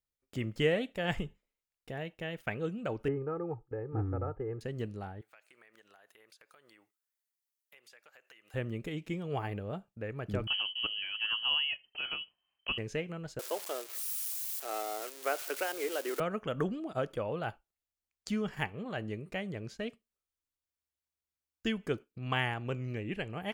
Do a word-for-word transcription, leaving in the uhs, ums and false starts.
kiềm chế cái cái cái phản ứng đầu tiên đó, đúng không? Để mà ừ. sau đó thì em sẽ nhìn lại, và khi mà em nhìn lại thì em sẽ có nhiều, em sẽ có thể tìm thêm những cái ý kiến ở ngoài nữa để mà cho ừ. nhận xét nó nó sẽ tốt hơn. À, và thực ra anh nghĩ là điều đó rất là đúng ở chỗ là chưa hẳn là những cái nhận xét tiêu cực mà mình nghĩ rằng nó ác